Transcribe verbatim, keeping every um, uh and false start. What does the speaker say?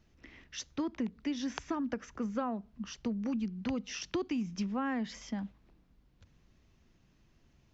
Что ты? Ты же сам так сказал, что будет дочь. Что ты издеваешься?